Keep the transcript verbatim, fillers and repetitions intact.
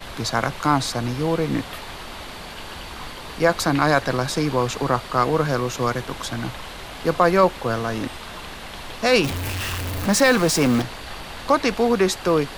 Pisarat kanssani juuri nyt. Jaksan ajatella siivousurakkaa urheilusuorituksena, jopa joukkuelajin. Hei, me selvisimme. Koti puhdistui